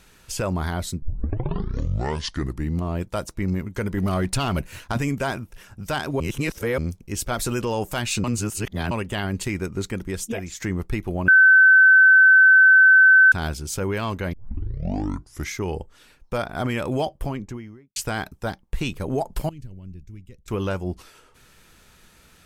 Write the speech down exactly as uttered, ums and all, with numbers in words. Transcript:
sell my house and that's going to be my that's been going to be my retirement. I think that that is perhaps a little old-fashioned. Not a guarantee that there's going to be a steady yes. stream of people wanting houses. So we are going for sure. But I mean, at what point do we reach that that peak? At what point, I wonder, do we get to a level